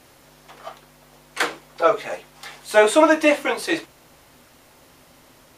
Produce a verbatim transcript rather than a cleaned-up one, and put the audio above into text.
Okay, so some of the differences